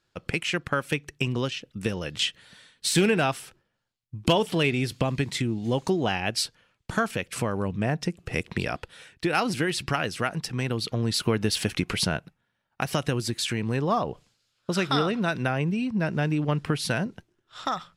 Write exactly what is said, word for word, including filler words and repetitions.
a picture-perfect English village. Soon enough, both ladies bump into local lads, perfect for a romantic pick-me-up. Dude, I was very surprised. Rotten Tomatoes only scored this fifty percent. I thought that was extremely low. I was like, huh. Really? Not ninety? Not ninety-one percent? Huh.